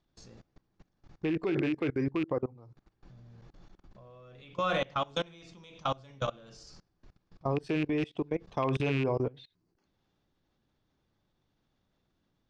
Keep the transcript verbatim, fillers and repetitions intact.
से। बिल्कुल बिल्कुल बिल्कुल पढ़ूंगा। और एक और है thousand ways to make thousand dollars. Thousand ways to make thousand dollars.